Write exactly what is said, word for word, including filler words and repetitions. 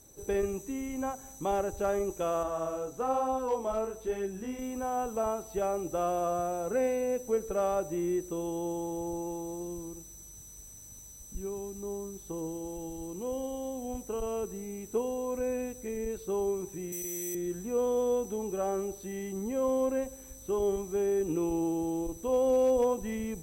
Pentina marcia in casa, o Marcellina lasci andare quel traditor. Io non sono un traditore, che son figlio d'un gran signore, son venuto di